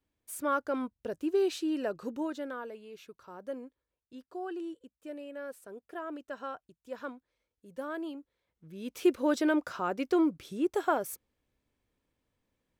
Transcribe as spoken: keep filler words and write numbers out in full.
अस्माकं प्रतिवेशी लघुभोजनालयेषु खादन् इकोली इत्यनेन सङ्क्रामितः इत्यहम् इदानीं वीथिभोजनं खादितुं भीतः अस्मि।